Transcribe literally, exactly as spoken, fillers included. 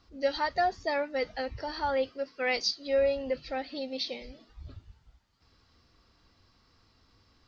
The hotel served alcoholic beverages during the Prohibition.